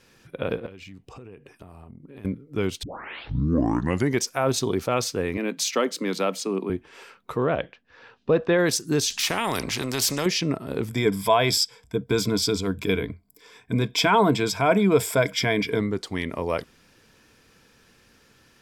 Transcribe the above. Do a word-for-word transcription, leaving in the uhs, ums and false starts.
uh, as you put it, um, in those two. I think it's absolutely fascinating, and it strikes me as absolutely correct. But there's this challenge and this notion of the advice that businesses are getting. And the challenge is, how do you affect change in between elections?